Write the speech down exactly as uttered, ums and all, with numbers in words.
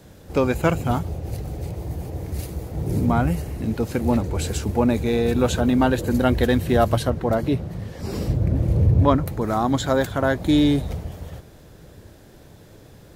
de zarza, vale, entonces bueno, pues se supone que los animales tendrán querencia a pasar por aquí. Bueno, pues la vamos a dejar aquí